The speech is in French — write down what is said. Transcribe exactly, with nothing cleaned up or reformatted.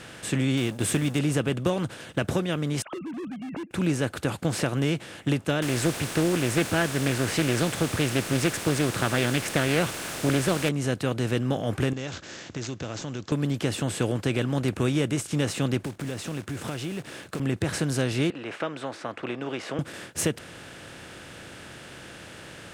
celui, de celui d'Elisabeth Borne, la première ministre. Tous les acteurs concernés, l'État, les hôpitaux, les EHPAD, mais aussi les entreprises les plus exposées au travail en extérieur ou les organisateurs d'événements en plein air. Des opérations de communication seront également déployées à destination des populations les plus fragiles, comme les personnes âgées, les femmes enceintes ou les nourrissons. Cette